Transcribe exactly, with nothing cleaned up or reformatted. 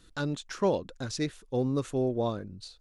and trod as if on the four winds.